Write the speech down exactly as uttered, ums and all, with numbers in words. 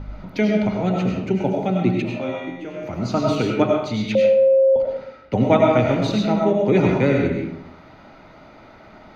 將台灣從中國分裂出去，將粉身碎骨自從。董軍係響新加坡舉行嘅一年。